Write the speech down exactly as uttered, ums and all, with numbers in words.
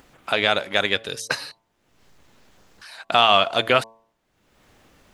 I gotta gotta get this. Uh, Augusta.